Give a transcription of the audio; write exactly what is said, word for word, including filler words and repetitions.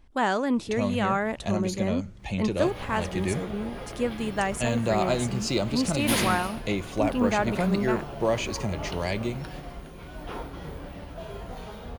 Well, and here ye are at home again, and Philip has been serving to give thee thy son and, uh, you can see I'm just kind of using a, a flat brush. You can find that your back. brush is kind of dragging.